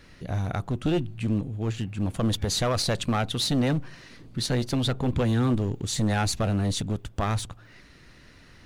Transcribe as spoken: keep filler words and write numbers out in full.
A, a cultura de, hoje, de uma forma especial, a sétima arte é o cinema. Por isso aí estamos acompanhando o cineasta paranaense Guto Pasco,